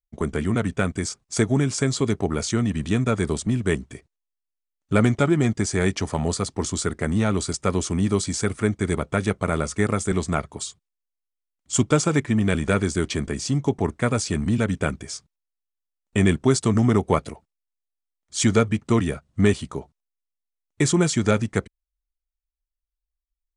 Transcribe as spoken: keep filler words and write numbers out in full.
cincuenta y uno habitantes, según el Censo de Población y Vivienda de dos mil veinte. Lamentablemente se ha hecho famosas por su cercanía a los Estados Unidos y ser frente de batalla para las guerras de los narcos. Su tasa de criminalidad es de ochenta y cinco por cada cien mil habitantes. En el puesto número cuatro. Ciudad Victoria, México. Es una ciudad y capital